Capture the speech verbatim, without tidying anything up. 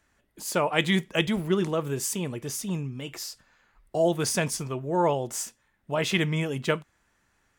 So I do I do really love this scene. Like, this scene makes all the sense in the world why she'd immediately jump.